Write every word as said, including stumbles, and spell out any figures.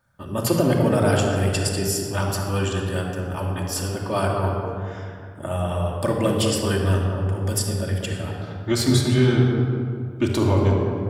Na co tam jako narážíte nejčastěji v rámci toho, když jdete ten audit? Co je taková jako uh, problém číslo jedna obecně tady v Čechách? Já si myslím, že je to hlavně